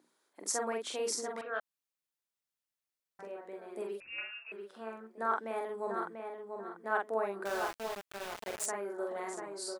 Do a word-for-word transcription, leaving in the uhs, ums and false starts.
in some way chaste and pure they have been in. They, be- they became not man and woman, not man and woman, not boy and girl, but excited little animals.